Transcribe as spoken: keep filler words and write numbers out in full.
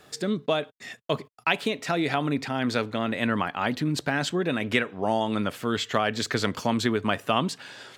system, but okay, I can't tell you how many times I've gone to enter my iTunes password and I get it wrong on the first try just because I'm clumsy with my thumbs.